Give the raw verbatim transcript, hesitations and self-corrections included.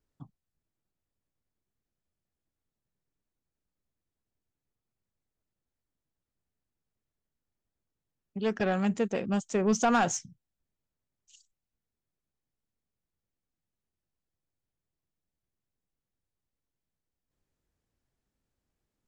Es lo que realmente te, más te gusta más.